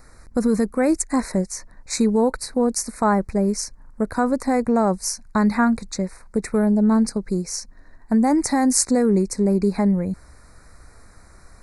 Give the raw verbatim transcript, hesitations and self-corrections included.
but with a great effort she walked towards the fireplace, recovered her gloves and handkerchief which were on the mantelpiece, and then turned slowly to Lady Henry.